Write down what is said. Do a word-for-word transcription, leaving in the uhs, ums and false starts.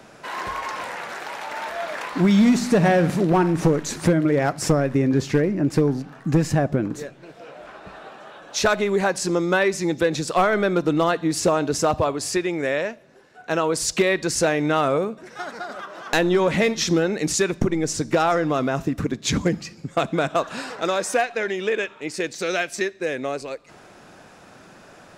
We used to have one foot firmly outside the industry until this happened. Yeah. Chuggy, we had some amazing adventures. I remember the night you signed us up, I was sitting there and I was scared to say no. And your henchman, instead of putting a cigar in my mouth, he put a joint in my mouth. And I sat there and he lit it. He said, "So that's it then?" And I was like...